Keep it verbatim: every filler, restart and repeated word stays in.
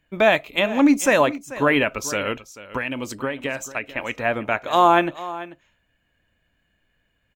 back, and let me say, like, great episode. Brandon was a great guest. I can't wait to have him back on.